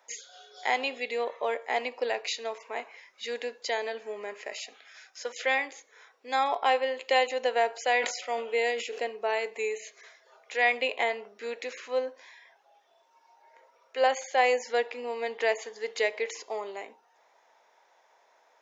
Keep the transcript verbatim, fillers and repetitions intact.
any video or any collection of my YouTube channel Woman Fashion. So friends, now I will tell you the websites from where you can buy these trendy and beautiful plus size working woman dresses with jackets online.